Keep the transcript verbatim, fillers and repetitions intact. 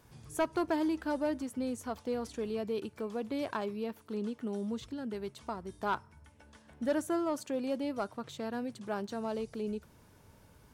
ਸਭ ਤੋਂ ਪਹਿਲੀ ਖਬਰ ਜਿਸ ਨੇ ਇਸ ਹਫ਼ਤੇ ਆਸਟ੍ਰੇਲੀਆ ਦੇ ਇੱਕ ਵੱਡੇ ਆਈ ਵੀ ਐਫ ਕਲੀਨਿਕ ਨੂੰ ਮੁਸ਼ਕਿਲਾਂ ਦੇ ਵਿੱਚ ਪਾ ਦਿੱਤਾ। ਦਰਅਸਲ ਆਸਟ੍ਰੇਲੀਆ ਦੇ ਵੱਖ-ਵੱਖ ਸ਼ਹਿਰਾਂ ਵਿੱਚ ਬ੍ਰਾਂਚਾਂ ਵਾਲੇ ਕਲੀਨਿਕ